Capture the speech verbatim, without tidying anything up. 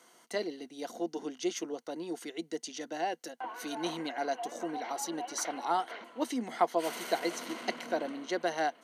القتال الذي يخوضه الجيش الوطني في عدة جبهات في نهم على تخوم العاصمة صنعاء وفي محافظة تعز في أكثر من جبهة